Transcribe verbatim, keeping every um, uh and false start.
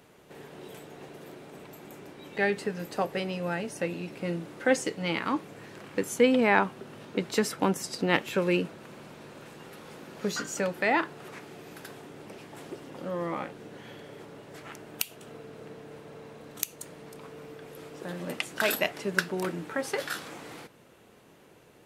go to the top anyway, so you can press it now, but see how it just wants to naturally push itself out. Alright, so let's take that to the board and press it.